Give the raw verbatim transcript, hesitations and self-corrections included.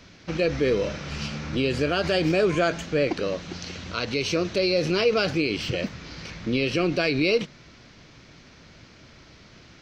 było. Nie zdradzaj męża twego. A dziesiąte jest najważniejsze. Nie żądaj wielkiego.